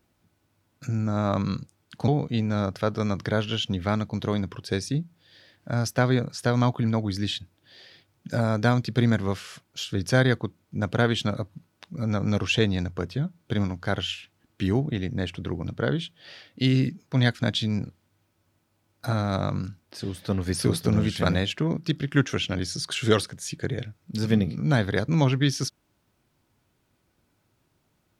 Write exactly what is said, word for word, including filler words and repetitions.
на контрол и на това да надграждаш нива на контрол и на процеси, става, става малко или много излишен. Давам ти пример. В Швейцария, ако направиш на, на, нарушение на пътя, примерно караш пил или нещо друго направиш и по някакъв начин а, се установи, се установи това нещо, ти приключваш, нали, с шофьорската си кариера. За винаги. Най-вероятно, може би с